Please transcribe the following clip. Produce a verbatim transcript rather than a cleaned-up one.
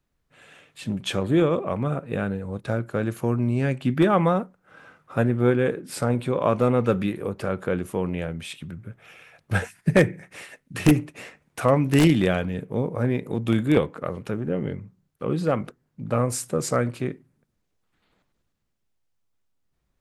Şimdi çalıyor ama yani Hotel California gibi ama hani böyle sanki o Adana'da bir Hotel California'ymış gibi. De- Tam değil yani. O hani o duygu yok. Anlatabiliyor muyum? O yüzden dansta sanki